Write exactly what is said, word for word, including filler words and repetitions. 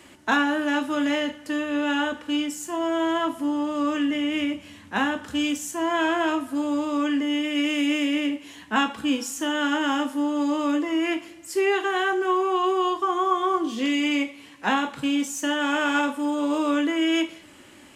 À la volette a pris sa volée, a pris sa volée, a pris sa volée sur un oranger, a pris sa volée.